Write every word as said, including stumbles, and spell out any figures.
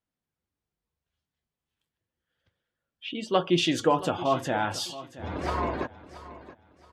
She's lucky she's got a hot ass.